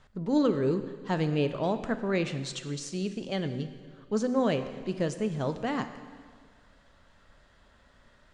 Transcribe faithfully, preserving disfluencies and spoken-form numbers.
The Boolooroo, having made all preparations to receive the enemy, was annoyed because they held back.